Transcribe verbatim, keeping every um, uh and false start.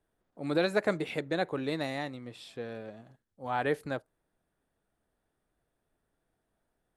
والمدرس ده كان بيحبنا كلنا يعني، مش وعرفنا.